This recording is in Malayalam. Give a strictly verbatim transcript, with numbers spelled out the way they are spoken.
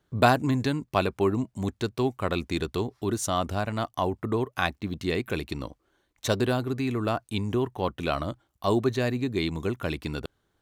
ബാഡ്മിന്റൺ പലപ്പോഴും മുറ്റത്തോ കടൽത്തീരത്തോ ഒരു സാധാരണ ഔട്ട്ഡോർ ആക്റ്റിവിറ്റിയായി കളിക്കുന്നു, ചതുരാകൃതിയിലുള്ള ഇൻഡോർ കോർട്ടിലാണ് ഔപചാരിക ഗെയിമുകൾ കളിക്കുന്നത്.